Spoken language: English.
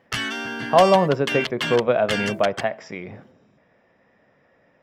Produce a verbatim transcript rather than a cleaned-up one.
How long does it take to Clover Avenue by taxi?